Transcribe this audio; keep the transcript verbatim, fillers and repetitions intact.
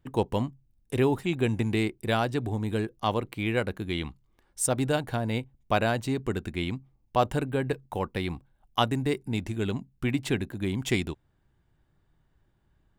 കൊപ്പം രോഹിൽഖണ്ഡിന്റെ രാജഭൂമികൾ അവർ കീഴടക്കുകയും സബിത ഖാനെ പരാജയപ്പെടുത്തുകയും പഥർഗഡ് കോട്ടയും അതിന്റെ നിധികളും പിടിച്ചെടുക്കുകയും ചെയ്തു.